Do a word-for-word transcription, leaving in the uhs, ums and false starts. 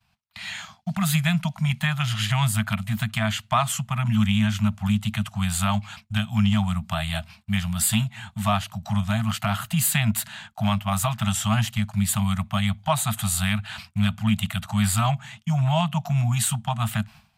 O presidente do Comitê das Regiões acredita que há espaço para melhorias na política de coesão da União Europeia. Mesmo assim, Vasco Cordeiro está reticente quanto às alterações que a Comissão Europeia possa fazer na política de coesão e o modo como isso pode afetar